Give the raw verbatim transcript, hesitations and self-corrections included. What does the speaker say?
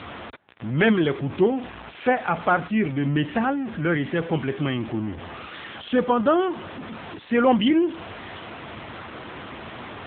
Même les couteaux, faits à partir de métal, leur étaient complètement inconnus. Cependant, selon Bill,